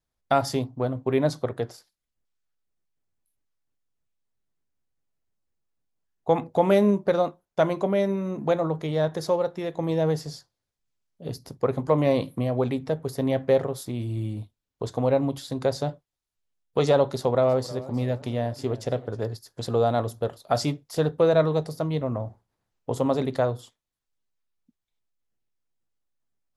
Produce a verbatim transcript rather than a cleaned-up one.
Ah, sí, bueno, purinas o croquetas. Com- comen, perdón, también comen, bueno, lo que ya te sobra a ti de comida a veces. Este, por ejemplo, mi, mi abuelita pues tenía perros y pues como eran muchos en casa, pues ya lo que sobraba a veces de comida que ya se iba a echar a perder, este, pues se lo dan a los perros. ¿Así se les puede dar a los gatos también o no? ¿O son más delicados?